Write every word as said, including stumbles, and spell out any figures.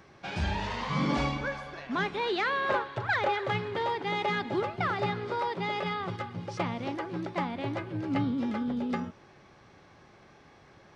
మధయా హరమండోదర గుండాలంబోదర శరణం తరణం నీ